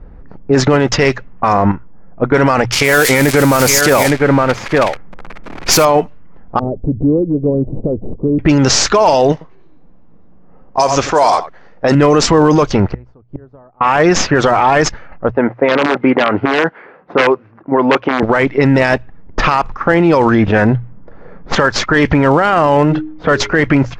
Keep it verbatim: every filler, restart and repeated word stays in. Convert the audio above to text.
is going to take um, a good amount of care and a good amount of skill. And a good amount of skill. So, uh, to do it, you're going to start scraping the skull of the frog. And notice where we're looking. Okay, so here's our eyes. Here's our eyes. Our tymphanum would be down here. So we're looking right in that top cranial region. Start scraping around. Start scraping through